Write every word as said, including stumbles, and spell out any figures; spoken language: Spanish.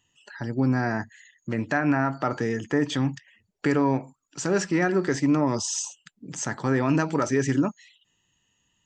alguna ventana, parte del techo, pero ¿sabes qué? Algo que sí nos sacó de onda, por así decirlo,